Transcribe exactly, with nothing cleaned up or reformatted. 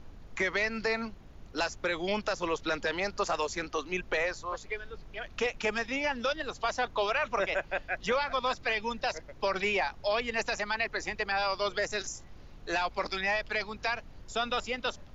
que venden las preguntas o los planteamientos a doscientos mil pesos. Que, que, que me digan dónde los paso a cobrar, porque yo hago dos preguntas por día. Hoy en esta semana el presidente me ha dado dos veces la oportunidad de preguntar. Son doscientos